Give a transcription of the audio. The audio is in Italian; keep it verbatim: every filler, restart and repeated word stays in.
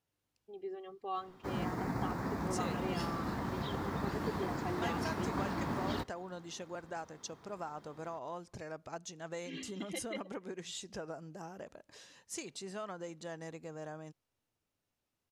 Quindi bisogna un po' anche adattarsi, Sì. provare a decidere cosa che piace agli Ma infatti altri. qualche volta uno dice guardate ci ho provato, però oltre la pagina venti non sono proprio riuscito ad andare. Beh, sì, ci sono dei generi che veramente